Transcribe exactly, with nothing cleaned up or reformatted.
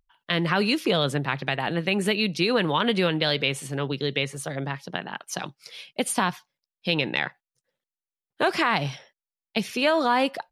and how you feel is impacted by that. And the things that you do and want to do on a daily basis and a weekly basis are impacted by that. So it's tough. Hang in there. Okay. I feel like